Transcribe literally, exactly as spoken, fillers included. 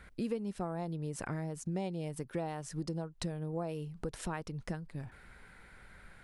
Even if our enemies are as many as the grass, we do not turn away, but fight and conquer.